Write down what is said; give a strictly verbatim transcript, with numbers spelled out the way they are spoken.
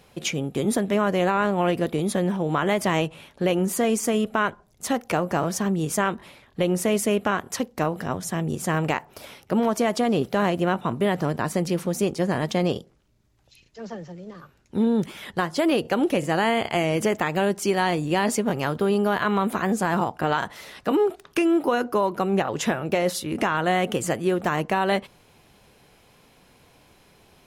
傳短信俾我哋啦，我哋嘅短信號碼咧就係零四四八七九九三二三，零四四八七九九三二三嘅。咁我知阿 Jenny 都喺電話旁邊啊，同佢打聲招呼先。早晨啊 Jenny。早晨 Selina。嗯，嗱 Jenny， 咁其實咧，誒、呃，即係大家都知啦，而家小朋友都應該啱啱返晒學噶啦。咁經過一個咁悠長嘅暑假咧，其實要大家咧。